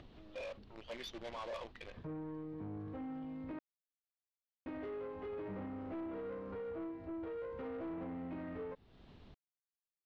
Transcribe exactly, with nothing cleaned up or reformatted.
الخميس وجمعه بقى وكده.